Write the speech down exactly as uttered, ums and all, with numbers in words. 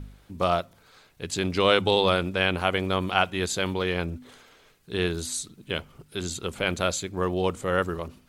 but it's enjoyable, and then having them at the assembly and is yeah is a fantastic reward for everyone.